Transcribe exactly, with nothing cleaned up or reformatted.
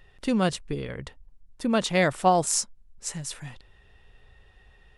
Too much beard. Too much hair. False, says Fred.